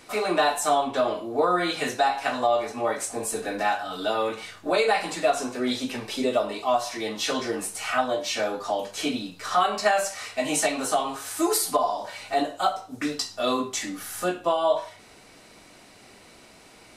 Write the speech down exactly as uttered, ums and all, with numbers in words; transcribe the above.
Feeling that song Don't Worry, his back catalog is more extensive than that alone. Way back in two thousand three, he competed on the Austrian children's talent show called Kitty Contest, and he sang the song Fußball, an upbeat ode to football.